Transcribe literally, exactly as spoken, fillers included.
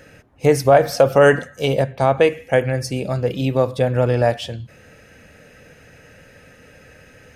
His wife suffered a ectopic pregnancy on the eve of general election.